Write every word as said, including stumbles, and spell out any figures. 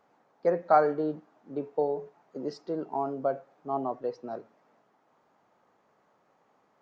Kirkcaldy depot is still owned but non-operational.